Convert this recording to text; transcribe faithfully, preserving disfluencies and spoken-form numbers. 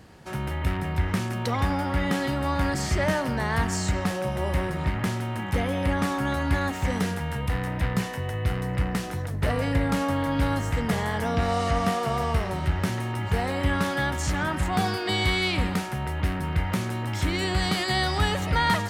Don't really wanna sell my soul. They don't know nothing. They don't know nothing at all. They don't have time for me. Killing it with my